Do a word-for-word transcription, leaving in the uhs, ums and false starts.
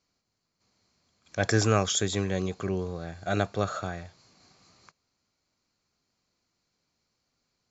а ты знал что земля не круглая она плохая